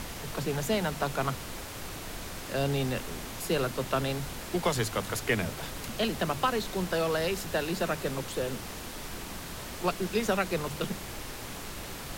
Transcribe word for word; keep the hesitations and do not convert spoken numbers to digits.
jotka siinä seinän takana, niin siellä tota niin... Kuka siis katkaisi keneltä? Eli tämä pariskunta, jolle ei sitä lisärakennukseen, lisärakennusta